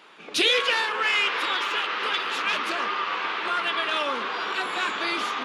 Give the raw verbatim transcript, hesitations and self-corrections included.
T J Reid to a shot by Trenter. Mbappe